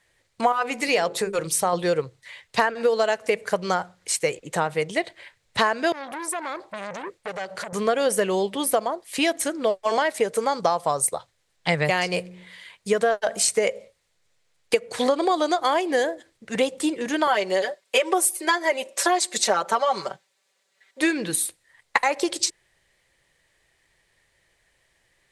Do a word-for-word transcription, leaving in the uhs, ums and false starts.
Mavidir ya, atıyorum, sallıyorum. Pembe olarak da hep kadına işte ithaf edilir. Pembe olduğu zaman bir ürün ya da kadınlara özel olduğu zaman fiyatı normal fiyatından daha fazla. Evet. Yani ya da işte, ya kullanım alanı aynı, ürettiğin ürün aynı. En basitinden hani tıraş bıçağı, tamam mı? Dümdüz. Erkek için